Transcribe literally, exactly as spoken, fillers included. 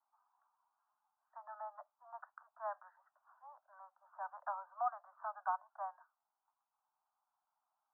Phénomène inexplicable jusqu'ici, mais qui servait heureusement les dessins de Barbican.